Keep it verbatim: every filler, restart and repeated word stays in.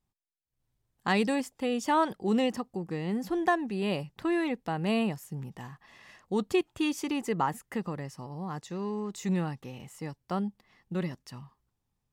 아이돌 스테이션 오늘 첫 곡은 손담비의 토요일 밤에 였습니다. 오티티 시리즈 마스크 걸에서 아주 중요하게 쓰였던 노래였죠.